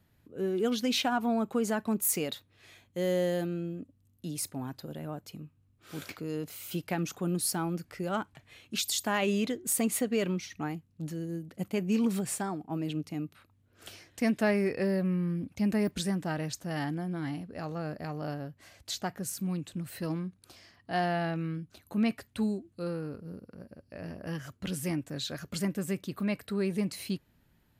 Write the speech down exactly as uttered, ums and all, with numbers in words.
eles deixavam a coisa acontecer. Uh, e isso para um ator é ótimo, porque ficamos com a noção de que ah, isto está a ir sem sabermos, não é? De, até de elevação ao mesmo tempo. Tentei, hum, tentei apresentar esta Ana, não é? Ela, ela destaca-se muito no filme. Um, como é que tu uh, a, a representas? A representas aqui? Como é que tu a identificas?